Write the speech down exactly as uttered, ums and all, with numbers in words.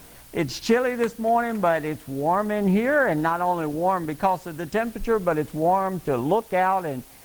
It's chilly this morning, but it's warm in here, and not only warm because of the temperature, but it's warm to look out and